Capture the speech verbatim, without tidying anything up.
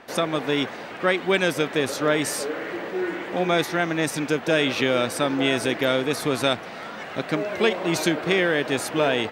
Some of the great winners of this race, almost reminiscent of Dejeux some years ago. This was a, a completely superior display.